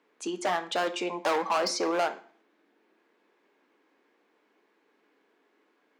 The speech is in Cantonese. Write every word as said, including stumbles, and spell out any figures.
只站再轉渡海小輪